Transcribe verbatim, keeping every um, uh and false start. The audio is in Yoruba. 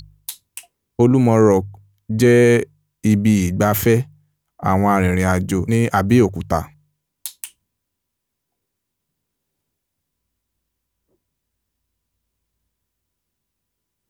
Olúmọ Rock jẹ́ ibi ìgbafẹ́ àwọn arìnrìn-àjò ní Abẹ́òkúta.